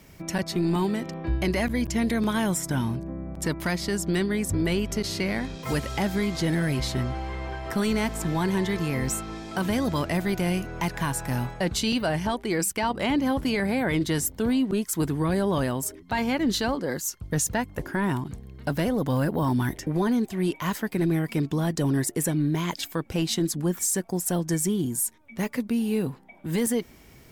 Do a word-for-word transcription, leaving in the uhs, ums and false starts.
touching moment, and every tender milestone to precious memories made to share with every generation. Kleenex one hundred years. Available every day at Costco. Achieve a healthier scalp and healthier hair in just three weeks with Royal Oils by Head and Shoulders. Respect the crown. Available at Walmart. One in three African American blood donors is a match for patients with sickle cell disease. That could be you. Visit